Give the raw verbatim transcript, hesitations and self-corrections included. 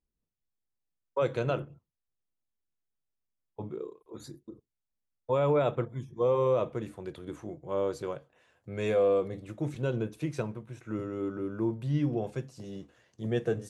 Ouais, Canal. Ob- aussi- Ouais, ouais, Apple plus. Ouais, ouais, ouais, Apple, ils font des trucs de fou. Ouais, ouais, c'est vrai. Mais, euh, mais du coup, au final, Netflix, c'est un peu plus le, le- le lobby où en fait, ils, ils mettent à